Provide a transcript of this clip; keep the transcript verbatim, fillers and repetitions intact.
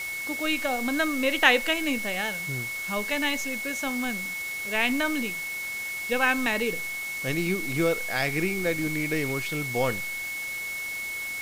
को कोई मतलब मेरे टाइप का ही नहीं था यार. How can I sleep with someone randomly जब I am married? And you you are agreeing that you need an emotional bond.